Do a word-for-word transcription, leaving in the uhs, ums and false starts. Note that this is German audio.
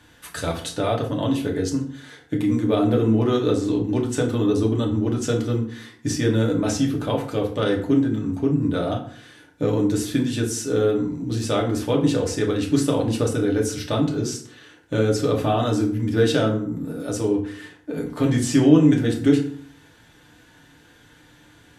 Kraft da, darf man auch nicht vergessen. Gegenüber anderen Mode, also Modezentren oder sogenannten Modezentren ist hier eine massive Kaufkraft bei Kundinnen und Kunden da. Und das finde ich jetzt, muss ich sagen, das freut mich auch sehr, weil ich wusste auch nicht, was da der letzte Stand ist, zu erfahren, also mit welcher also Kondition, mit welchen durch